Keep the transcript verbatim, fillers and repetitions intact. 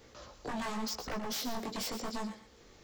ульяновск промышленный пятьдесят один